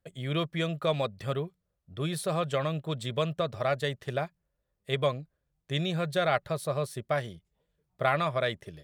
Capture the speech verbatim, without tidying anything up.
ୟୁରୋପୀୟଙ୍କ ମଧ୍ୟରୁ ଦୁଇଶହ ଜଣଙ୍କୁ ଜୀବନ୍ତ ଧରାଯାଇଥିଲା ଏବଂ ତିନିହଜାର ଆଠଶହ ସିପାହୀ ପ୍ରାଣ ହରାଇଥିଲେ ।